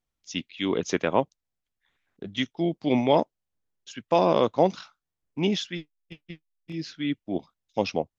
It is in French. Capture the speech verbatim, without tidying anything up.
C Q, et cetera. Du coup, pour moi, je ne suis pas contre, ni je suis, je suis pour, franchement.